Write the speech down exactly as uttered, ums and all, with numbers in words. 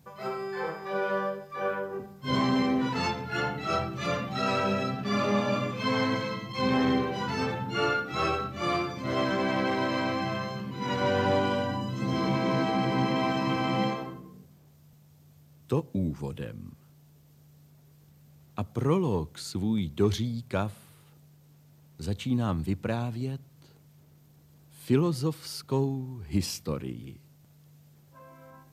To úvodem. A prolog svůj doříkav začínám vyprávět filozofskou historii.